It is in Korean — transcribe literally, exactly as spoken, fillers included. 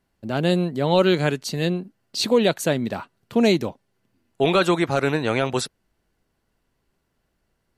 나는 영어를 가르치는 시골 약사입니다. 토네이도. 온 가족이 바르는 영양보습